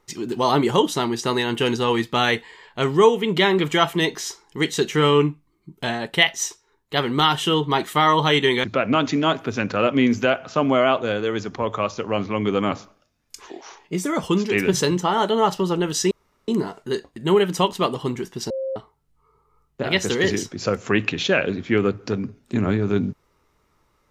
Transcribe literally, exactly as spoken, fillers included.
Well, I'm your host, Simon Stanley, and I'm joined as always by a roving gang of draftniks: Rich Citrone, uh, Ketz, Gavin Marshall, Mike Farrell. How are you doing, guys? About ninety-ninth percentile. That means that somewhere out there, there is a podcast that runs longer than us. Is there a hundredth percentile? I don't know. I suppose I've never seen that. No one ever talks about the hundredth percentile. Yeah, I guess there is. It'd be so freakish. Yeah, if you're the, the you know, you're the